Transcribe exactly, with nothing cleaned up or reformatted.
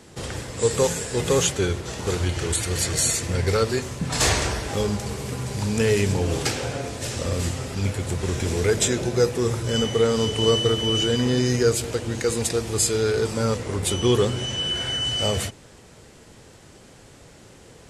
От, от още правителства с награди не е имало никакво противоречие, когато е направено това предложение, и аз пак ви казвам, следва се една процедура.